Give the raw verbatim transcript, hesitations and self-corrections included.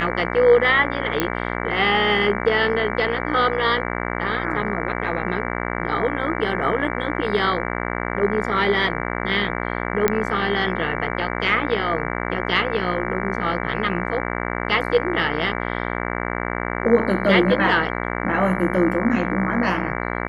xào cà chua đó với lại là cho, cho nó thơm lên đó. Xong rồi bắt đầu bà mới đổ nước vô, đổ lít nước kia vô, đun sôi lên nha, đun sôi lên rồi bà cho cá vô, cho cá vô đun sôi khoảng năm phút, cá chín rồi á. Ủa từ từ cá chín bà. rồi bà ơi, từ từ chỗ này tôi hỏi bà nè,